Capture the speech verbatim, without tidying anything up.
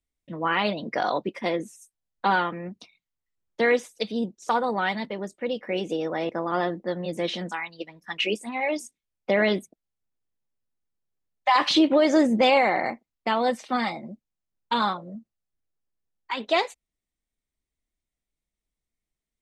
why I didn't go because um there's if you saw the lineup, it was pretty crazy. Like a lot of the musicians aren't even country singers. There is Backstreet Boys was there. That was fun. Um, I guess